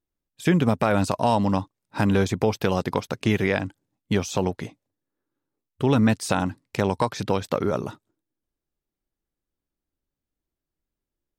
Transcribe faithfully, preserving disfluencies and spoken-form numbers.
Syntymäpäivänsä aamuna hän löysi postilaatikosta kirjeen, jossa luki: "Tule metsään kello kaksitoista yöllä."